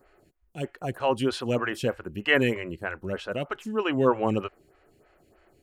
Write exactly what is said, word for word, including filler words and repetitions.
I, I called you a celebrity chef at the beginning and you kind of brushed that up, but you really were one of the